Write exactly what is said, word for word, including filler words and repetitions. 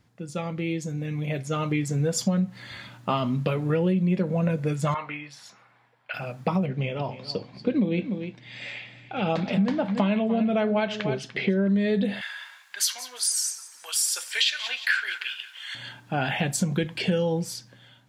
the zombies, and then we had zombies in this one. Um, but really, neither one of the zombies uh, bothered me at all. So, good movie. movie. Um, and then the final one that I watched was Pyramid. This one was was sufficiently creepy. Uh, had some good kills.